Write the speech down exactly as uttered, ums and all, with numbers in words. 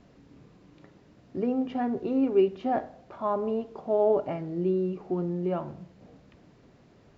Lim Cherng Yih Richard Tommy Koh and Lee Hoon Leong